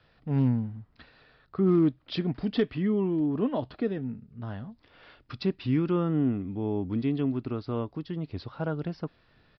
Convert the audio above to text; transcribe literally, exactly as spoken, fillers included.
음, 그 지금 부채 비율은 어떻게 됐나요? 부채 비율은 뭐 문재인 정부 들어서 꾸준히 계속 하락을 했었고